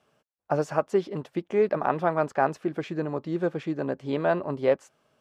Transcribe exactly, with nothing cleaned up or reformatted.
Also es hat sich entwickelt, am Anfang waren es ganz viele verschiedene Motive, verschiedene Themen und jetzt